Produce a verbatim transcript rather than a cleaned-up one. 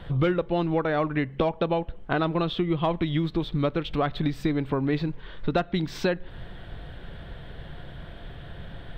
build upon what I already talked about, and I'm gonna show you how to use those methods to actually save information. So that being said,